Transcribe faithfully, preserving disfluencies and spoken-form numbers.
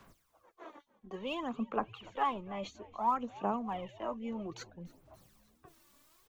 Der wie noch in plakje frij neist in âlde frou mei in felgjil mûtsken.